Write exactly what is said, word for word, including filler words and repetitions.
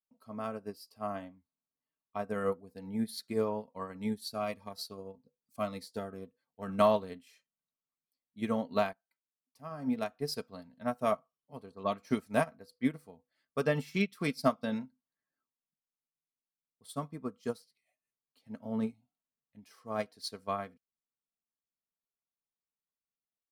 come out of this time either with a new skill or a new side hustle finally started or knowledge, you don't lack time, you lack discipline. And I thought, oh, there's a lot of truth in that. That's beautiful. But then she tweets something. Well, some people just can only and try to survive